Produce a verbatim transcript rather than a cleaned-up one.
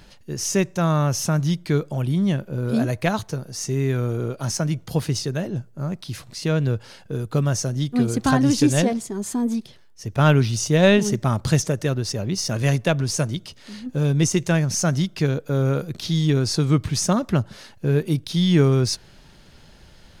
C'est un syndic en ligne euh, oui. à la carte. C'est euh, un syndic professionnel hein, qui fonctionne euh, comme un syndic oui, c'est traditionnel. C'est pas un logiciel, c'est un syndic. C'est pas un logiciel, oui. c'est pas un prestataire de service, c'est un véritable syndic. Mmh. Euh, mais c'est un syndic euh, qui euh, se veut plus simple euh, et qui... Euh,